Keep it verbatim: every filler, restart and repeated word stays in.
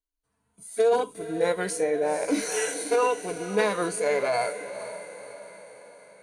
Philip would never say that. Philip would never say that.